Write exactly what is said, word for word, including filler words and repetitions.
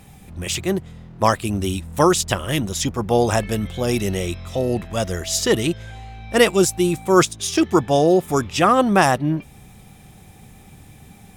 Michigan, marking the first time the Super Bowl had been played in a cold-weather city, and it was the first Super Bowl for John Madden